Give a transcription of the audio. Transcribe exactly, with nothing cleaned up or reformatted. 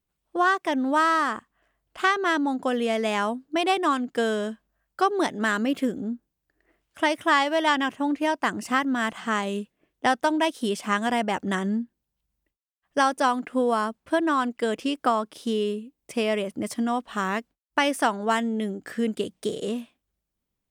ว่ากันว่าถ้ามามองโกเลียแล้วไม่ได้นอนเกอก็เหมือนมาไม่ถึงคล้ายๆเวลานักท่องเที่ยวต่างชาติมาไทยแล้วต้องได้ขี่ช้างอะไรแบบนั้นเราจองทัวร์เพื่อนอนเกอที่กอคีเทเรส National Park ไปสองวันหนึ่งคืนเก๋ๆ